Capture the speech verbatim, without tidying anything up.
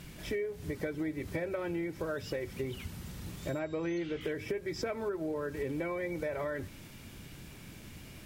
you because we depend on you for our safety, and I believe that there should be some reward in knowing that our